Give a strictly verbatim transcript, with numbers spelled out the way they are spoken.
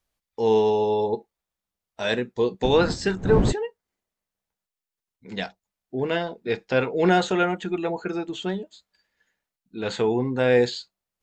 O, a ver, ¿puedo, puedo hacer tres opciones? Ya. Una, estar una sola noche con la mujer de tus sueños. La segunda es